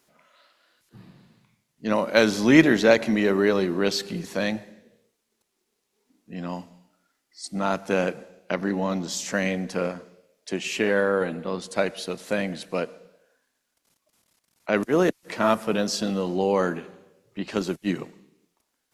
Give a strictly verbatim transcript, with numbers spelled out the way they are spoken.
You know, as leaders, that can be a really risky thing. You know, it's not that everyone's trained to, to share and those types of things, but I really have confidence in the Lord because of you.